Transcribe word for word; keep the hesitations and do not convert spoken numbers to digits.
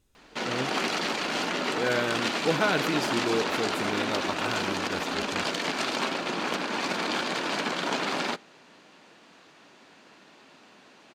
Ja. Ehm, och här finns ju då folk som menar att det här är den bästa uppgiften.